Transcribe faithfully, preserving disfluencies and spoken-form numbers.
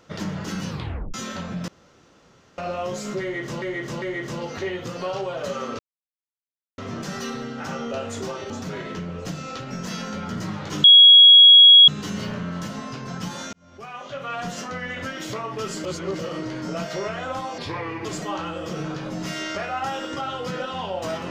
Those people, people, people keep them away, and that's what it's been. Well, if that's remix from the system, like red on through the smile, but I know it all.